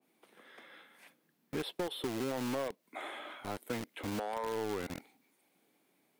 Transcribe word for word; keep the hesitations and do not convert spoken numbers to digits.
It's supposed to warm up, I think, tomorrow and